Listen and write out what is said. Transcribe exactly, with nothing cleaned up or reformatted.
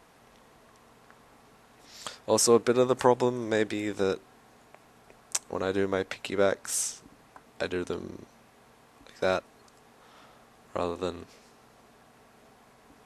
Also, a bit of the problem may be that when I do my piggybacks, I do them like that, rather than